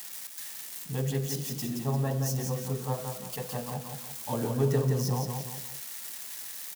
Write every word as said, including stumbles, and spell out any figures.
L'objectif était de normaliser l'orthographe du catalan en le modernisant